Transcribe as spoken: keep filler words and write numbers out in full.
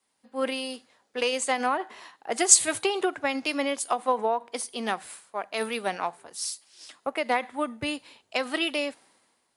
Puri place and all, uh, just fifteen to twenty minutes of a walk is enough for every one of us. Okay, that would be every day